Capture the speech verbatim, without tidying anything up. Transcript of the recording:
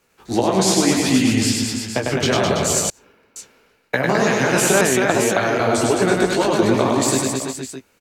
long-sleeve tees, and pajamas. And I gotta say, I, I was looking at the clothing, obviously.